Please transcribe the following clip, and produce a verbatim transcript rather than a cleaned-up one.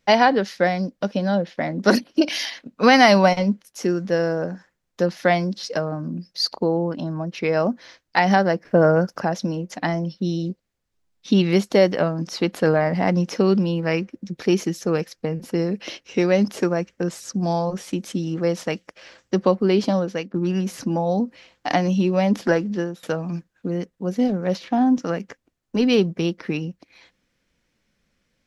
I had a friend, okay, not a friend, but when I went to the the French um school in Montreal, I had like a classmate and he he visited um Switzerland and he told me like the place is so expensive. He went to like a small city where it's like the population was like really small and he went to like this um wa- was it a restaurant or like maybe a bakery?